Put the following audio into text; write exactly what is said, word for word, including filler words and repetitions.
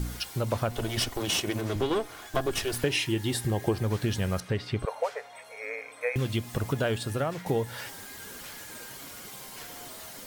набагато раніше, коли ще війни не було. Мабуть, через те, що я дійсно кожного тижня на сесії проходять. І я іноді прокидаюся зранку